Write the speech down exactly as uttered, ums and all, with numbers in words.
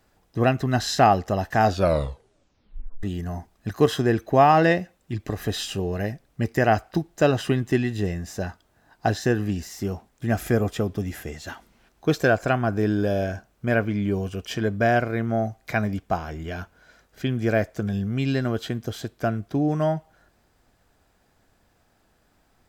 durante un assalto alla casa Rino, nel corso del quale il professore metterà tutta la sua intelligenza al servizio di una feroce autodifesa. Questa è la trama del meraviglioso, celeberrimo Cane di paglia, film diretto nel millenovecentosettantuno